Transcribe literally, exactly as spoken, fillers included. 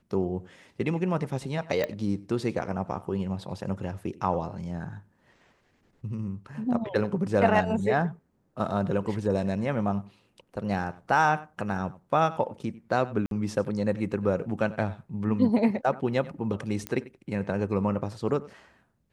Tuh. Jadi mungkin motivasinya kayak gitu sih Kak, kenapa aku ingin masuk oceanografi awalnya. Mhm. Tapi dalam Hmm, keren keberjalanannya, sih. eh, eh, dalam keberjalanannya memang ternyata kenapa kok kita belum bisa punya energi terbaru, bukan eh belum kita punya pembangkit listrik yang tenaga gelombang dan pasang surut